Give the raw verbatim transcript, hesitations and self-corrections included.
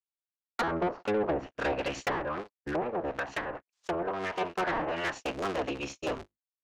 Ambos clubes regresaron luego de pasar solo una temporada en la segunda división.